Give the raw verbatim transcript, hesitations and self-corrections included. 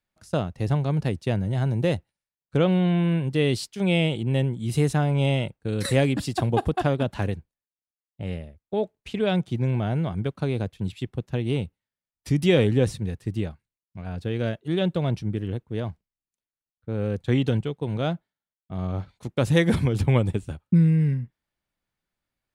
학사, 대성감은 다 있지 않느냐 하는데 그런 이제 시중에 있는 이 세상의 그 대학 입시 정보 포털과 다른 예, 꼭 필요한 기능만 완벽하게 갖춘 입시 포털이 드디어 열렸습니다. 드디어 아, 저희가 일 년 동안 준비를 했고요. 그 저희 돈 조금과 어, 국가 세금을 동원해서 음.